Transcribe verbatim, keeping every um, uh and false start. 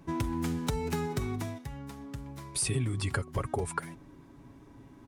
Все люди как парковка.